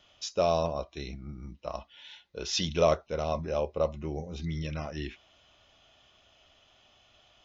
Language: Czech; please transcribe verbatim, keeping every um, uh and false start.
města a ty, ta sídla, která byla opravdu zmíněna i v